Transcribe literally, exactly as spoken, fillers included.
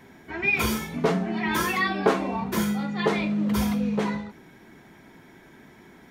妈咪，我想要加入我，我穿内裤加入。